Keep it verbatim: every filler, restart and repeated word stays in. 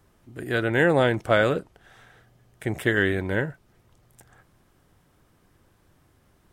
but yet an airline pilot can carry in there.